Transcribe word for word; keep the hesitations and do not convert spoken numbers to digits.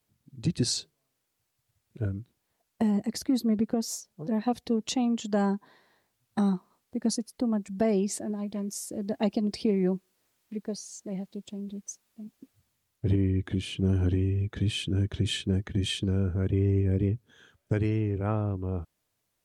Dit is... Um, uh, excuse me, because I have to change the... Uh, because it's too much bass and I don't, I cannot hear you. Because they have to change it. Hare Krishna, Hare Krishna, Krishna Krishna, Hare Hare, Hare Rama,